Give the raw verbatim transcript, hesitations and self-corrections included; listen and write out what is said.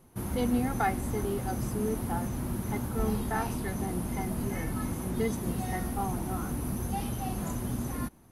The nearby city of Ceuta had grown faster than Tangier, and business had fallen off.